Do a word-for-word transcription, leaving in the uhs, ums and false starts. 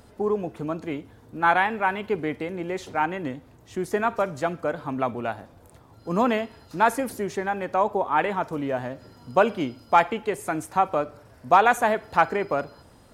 पूर्व मुख्यमंत्री नारायण राणे के बेटे नीलेश राणे ने शिवसेना पर जमकर हमला बोला है। उन्होंने न सिर्फ शिवसेना नेताओं को आड़े हाथों लिया है, बल्कि पार्टी के संस्थापक बाला साहेब ठाकरे पर